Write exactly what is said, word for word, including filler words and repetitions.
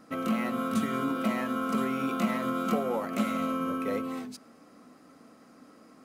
and two and three and four and, okay?